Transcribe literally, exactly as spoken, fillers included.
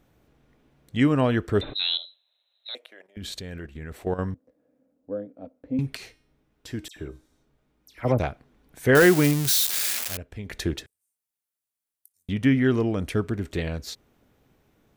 You and all your personnel take your new standard uniform wearing a pink tutu. How about that? Fairy wings and a pink tutu. You do your little interpretive dance.